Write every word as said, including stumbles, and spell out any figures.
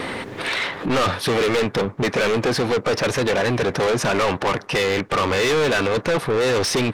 No, sufrimiento. Literalmente eso fue para echarse a llorar entre todo el salón, porque el promedio de la nota fue de dos punto cinco.